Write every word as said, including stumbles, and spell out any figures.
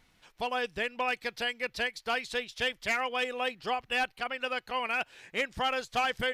Followed then by Katanga Tex, Dacey's Chief, Taraway lead dropped out, coming to the corner. In front is Typhoon